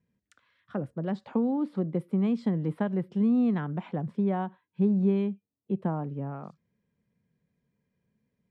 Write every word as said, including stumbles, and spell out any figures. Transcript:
خلص بلشت حوس والديستنيشن اللي صار لي سنين عم بحلم فيها هي إيطاليا.